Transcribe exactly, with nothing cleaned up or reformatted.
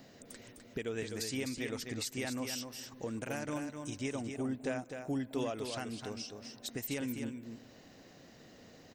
Pero desde siempre los cristianos honraron y dieron culto a los santos, especialmente